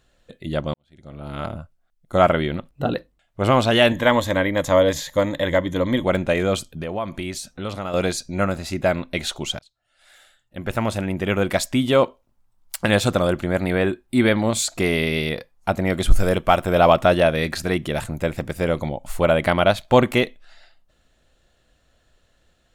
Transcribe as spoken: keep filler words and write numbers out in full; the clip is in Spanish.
y ya podemos ir con la, con la review, ¿no? Dale. Pues vamos allá, entramos en harina, chavales, con el capítulo mil cuarenta y dos de One Piece. Los ganadores no necesitan excusas. Empezamos en el interior del castillo, en el sótano del primer nivel, y vemos que ha tenido que suceder parte de la batalla de X-Drake y la gente del C P cero como fuera de cámaras, porque